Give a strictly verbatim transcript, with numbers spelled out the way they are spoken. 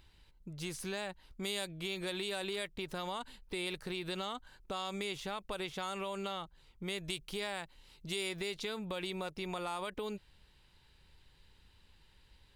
जिसलै में अग्गें ग'ली आह्‌ली हट्टी थमां तेल खरीदना आं तां म्हेशा परेशान रौह्‌न्ना आं। में दिक्खेआ ऐ जे एह्दे च बड़ी मती मलाबट होंदी ऐ।